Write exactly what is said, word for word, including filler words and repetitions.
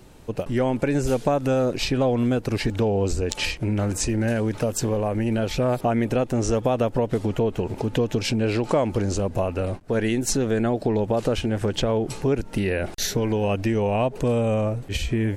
Eu am prins zăpadă și la un metru și douăzeci înălțime, uitați-vă la mine așa, am intrat în zăpadă aproape cu totul, cu totul și ne jucam prin zăpadă. Părinți veneau cu lopata și ne făceau pârtie, solo adio apă și